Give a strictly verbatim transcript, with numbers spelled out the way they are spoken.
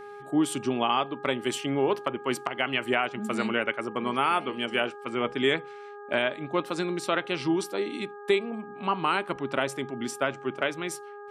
curso de um lado para investir em outro, para depois pagar minha viagem para fazer uhum. a Mulher da Casa Abandonada, ou minha viagem para fazer o ateliê, é, enquanto fazendo uma história que é justa e, e tem uma marca por trás, tem publicidade por trás, mas